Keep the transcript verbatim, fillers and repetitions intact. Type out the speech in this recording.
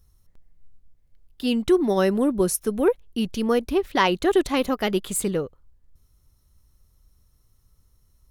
কিন্তু মই মোৰ বস্তুবোৰ ইতিমধ্যে ফ্লাইটত উঠাই থকা দেখিছিলোঁ।